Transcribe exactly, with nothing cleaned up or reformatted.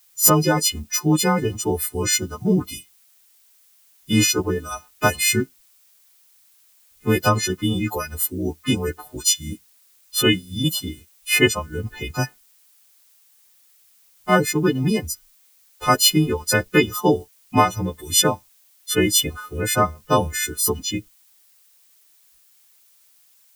商家请出家人做佛事的目的，一是为了拜师，因为当时殡仪馆的服务并未普及，所以遗体缺少人陪伴；二是为了面子，怕亲友在背后骂他们不孝，所以请和尚道士诵经。